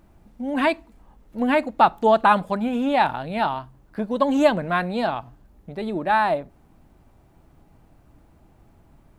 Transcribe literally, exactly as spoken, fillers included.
มึงให้มึงให้กูปรับตัวตามคนเหี้ยๆอย่างเงี้ยเหรอคือกูต้องเหี้ยเหมือนมันเงี้ยเหรอถึงจะอยู่ได้